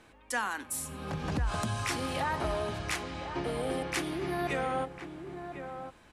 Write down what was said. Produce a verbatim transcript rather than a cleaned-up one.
Dance. Dance.